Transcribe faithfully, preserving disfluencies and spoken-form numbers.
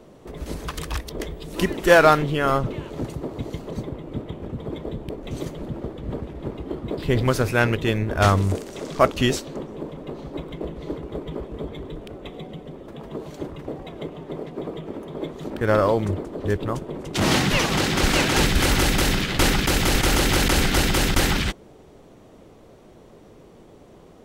gibt der dann hier... Okay, ich muss das lernen mit den ähm, Hotkeys. Okay, da, da oben lebt noch.